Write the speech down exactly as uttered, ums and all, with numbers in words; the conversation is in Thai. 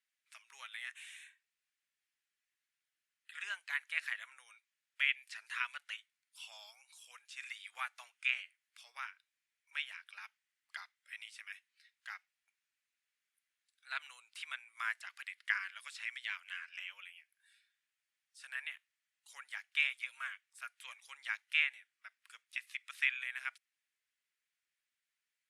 สำรวจอะไรเงี้ยเรื่องการแก้ไขรัฐธรรมนูญเป็นฉันทามติของคนชิลีว่าต้องแก้เพราะว่าไม่อยากรับกับไอ้นี่ใช่ไหมกับรัฐธรรมนูญที่มันมาจากเผด็จการแล้วก็ใช้มายาวนานแล้วอะไรเงี้ยฉะนั้นเนี่ยคนอยากแก้เยอะมากสัดส่วนคนอยากแก้เนี่ยแบบเกือบ เจ็ดสิบเปอร์เซ็นต์ เลยนะครับ